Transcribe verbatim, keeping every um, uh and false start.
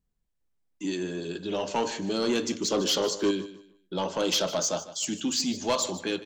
euh, de l'enfant fumeur, il y a dix pour cent de chances que l'enfant échappe à ça. Surtout s'il voit son père